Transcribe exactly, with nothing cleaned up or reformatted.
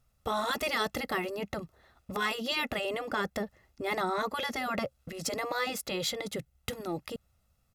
പാതിരാത്രി കഴിഞ്ഞിട്ടും വൈകിയ ട്രെയിനും കാത്ത് ഞാൻ ആകുലതയോടെ വിജനമായ സ്റ്റേഷനു ചുറ്റും നോക്കി.